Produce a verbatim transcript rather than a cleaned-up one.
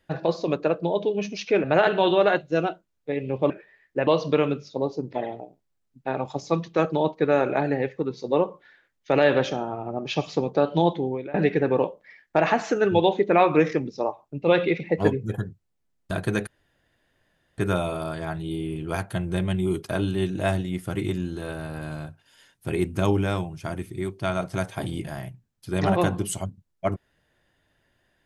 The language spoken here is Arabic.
هتخصم الثلاث نقط ومش مشكله. ما لا الموضوع لا اتزنق في انه خلاص، لا باص بيراميدز خلاص، انت انت لو خصمت الثلاث نقط كده الاهلي هيفقد الصداره. فلا يا باشا، انا مش هخصم الثلاث نقط والاهلي كده براء. فانا حاسس ان الموضوع فيه تلاعب رخم بصراحه. انت رايك ايه في الحته هو دي؟ كده كده، لا كده كده. يعني الواحد كان دايما يتقال الاهلي فريق ال- فريق الدوله ومش عارف ايه وبتاع، لا طلعت حقيقه يعني. كنت دايما اكدب اه. صحابي